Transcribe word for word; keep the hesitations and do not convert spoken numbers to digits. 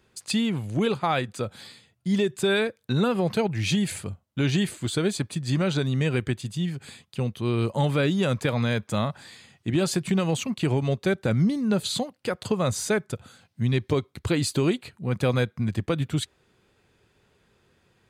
Steve Wilhite. Il était l'inventeur du GIF. Le GIF, vous savez, ces petites images animées répétitives qui ont euh, envahi Internet. Hein. Eh bien, c'est une invention qui remontait à dix-neuf cent quatre-vingt-sept, une époque préhistorique où Internet n'était pas du tout